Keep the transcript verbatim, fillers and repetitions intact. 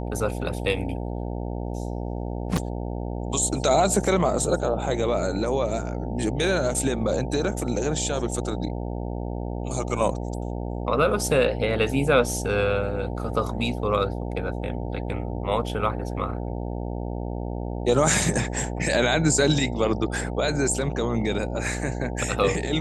تظهر في الافلام دي. بص انت عايز اتكلم عن اسالك على حاجه بقى اللي هو مش- بعيد عن الافلام بقى، انت ايه رايك في الاغاني الشعبي الفتره دي؟ مهرجانات. والله بس هي لذيذة، بس آه، كتخبيط ورقص وكده فاهم، لكن ما اقعدش الواحد يسمعها. يعني واحد انا عندي سؤال ليك برضو، وعايز اسلام كمان كده. اهو.